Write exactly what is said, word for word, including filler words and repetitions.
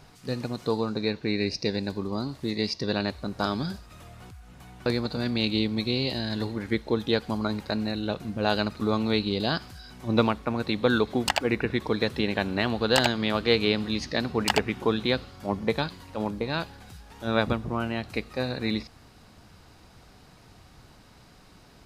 දැන් තමයි ඔයගොල්ලන්ට ගේම් ෆ්‍රී රෙජිස්ටර් වෙන්න පුළුවන්. ෆ්‍රී රෙජිස්ටර් වෙලා නැත්නම් තාම. වගේම තමයි මේ ගේම් එකේ ලොකු ග්‍රැෆික් ක්වොලිටියක් මම නම් හිතන්නේ බලා ගන්න පුළුවන් වෙයි කියලා. හොඳ මට්ටමක තිබ්බ ලොකු වැඩි ග්‍රැෆික් ක්වොලිටියක් තියෙන එකක් නෑ. මොකද මේ වගේ ගේම් රිලීස් කරන පොඩි ග්‍රැෆික් ක්වොලිටියක් මොඩ් එකක් එක මොඩ් එකක් වෙපන් ප්‍රමාණයක් එක්ක රිලීස්